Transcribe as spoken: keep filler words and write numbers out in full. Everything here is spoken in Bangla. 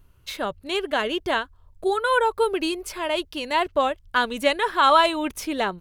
স্বপ্নের গাড়িটা কোনওরকম ঋণ ছাড়াই কেনার পর আমি যেন হাওয়ায় উড়ছিলাম।